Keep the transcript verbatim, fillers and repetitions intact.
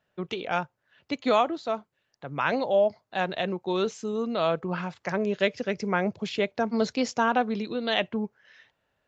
studere. Det gjorde du så. Der er mange år er, er nu gået siden, og du har haft gang i rigtig, rigtig mange projekter. Måske starter vi lige ud med, at du